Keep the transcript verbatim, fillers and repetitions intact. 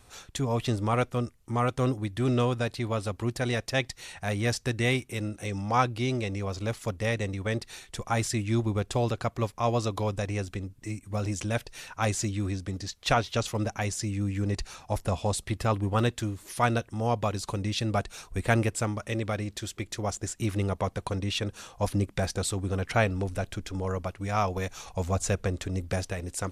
to Oceans Marathon. Marathon. We do know that he was uh, brutally attacked uh, yesterday in a mugging, and he was left for dead, and he went to I C U. We were told a couple of hours ago that he has been, well, he's left I C U. He's been discharged just from the I C U unit of the hospital. We wanted to find out more about his condition, but we can't get some anybody to speak to us this evening about the condition of Nick Bester, so we're going to try and move that to tomorrow. But we are aware of what's happened to Nick Bester, and it's something